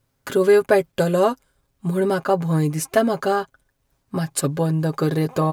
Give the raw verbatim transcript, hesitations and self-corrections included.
Microwave पेट्टलो म्हूण म्हाका भंय दिसता म्हाका. मात्सो बंद कर रे तो.